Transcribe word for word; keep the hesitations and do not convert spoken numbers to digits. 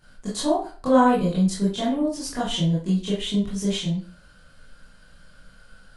The talk glided into a general discussion of the Egyptian position.